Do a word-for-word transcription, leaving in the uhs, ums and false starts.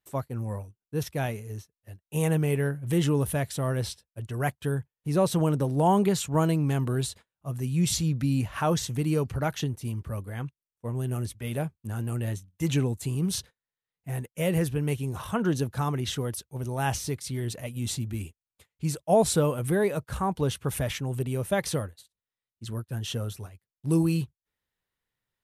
fucking world. This guy is an animator, a visual effects artist, a director. He's also one of the longest running members of the U C B House Video Production Team program, formerly known as Beta, now known as Digital Teams. And Ed has been making hundreds of comedy shorts over the last six years at U C B. He's also a very accomplished professional video effects artist. He's worked on shows like Louie,